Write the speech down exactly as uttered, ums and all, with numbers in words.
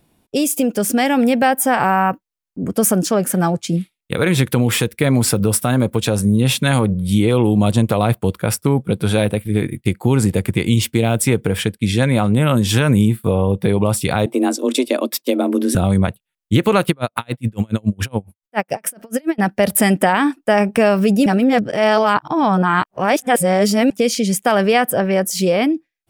ísť týmto smerom, nebáť sa a to sa človek sa naučí. Ja verím, že k tomu všetkému sa dostaneme počas dnešného dielu Magenta Live podcastu, pretože aj také tie kurzy, také tie inšpirácie pre všetky ženy, ale nielen ženy v tej oblasti í té nás určite od teba budú zaujímať. Je podľa teba í té doménou mužov? Tak, ak sa pozrieme na percentá, tak vidím, a my mňa veľa, o, na lajšťaze, že mi teší, že stále viac a viac žien